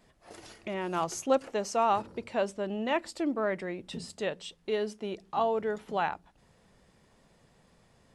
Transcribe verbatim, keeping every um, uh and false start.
And I'll slip this off because the next embroidery to stitch is the outer flap.